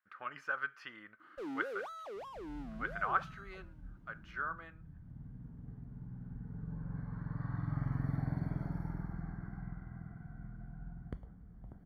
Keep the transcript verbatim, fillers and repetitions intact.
twenty seventeen with a, with an Austrian, a German,